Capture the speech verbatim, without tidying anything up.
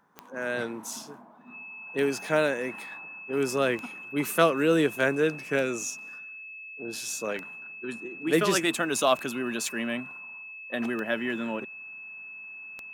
and it was kind of like, it was like we felt really offended because it was just like it was. We felt just, like they turned us off because we were just screaming, and we were heavier than what.